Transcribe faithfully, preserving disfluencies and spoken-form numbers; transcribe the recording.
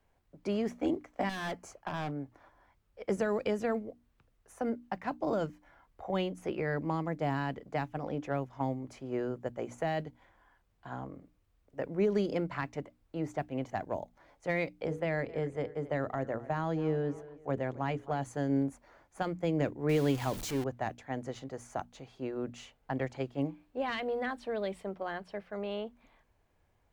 do you think that, um, is there is there some, a couple of points that your mom or dad definitely drove home to you that they said um, that really impacted you stepping into that role? Is there, is there, is it, is there, are there values, or there life lessons, something that really helped you with that transition to such a huge undertaking? Yeah, I mean, that's a really simple answer for me.